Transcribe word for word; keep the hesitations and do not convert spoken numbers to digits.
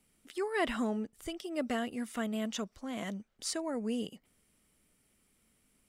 If you're at home thinking about your financial plan, so are we.